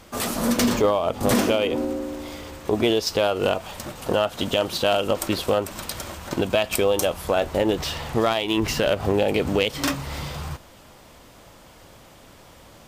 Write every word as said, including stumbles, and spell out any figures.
drive. I'll show you. We'll get it started up, and I have to jump start it off this one, and the battery will end up flat, and it's raining, so I'm going to get wet.